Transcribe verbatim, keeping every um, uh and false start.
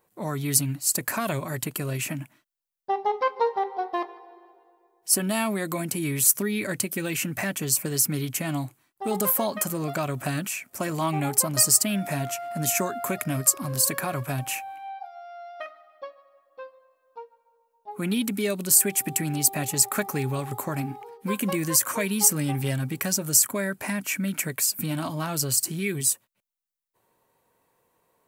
or using staccato articulation. So now we are going to use three articulation patches for this MIDI channel. We'll default to the legato patch, play long notes on the sustain patch, and the short quick notes on the staccato patch. We need to be able to switch between these patches quickly while recording. We can do this quite easily in Vienna because of the square patch matrix Vienna allows us to use.